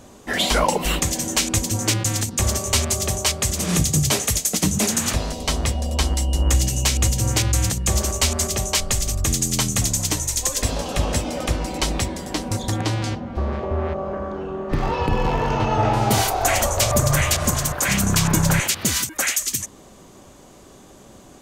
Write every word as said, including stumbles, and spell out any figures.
yourself.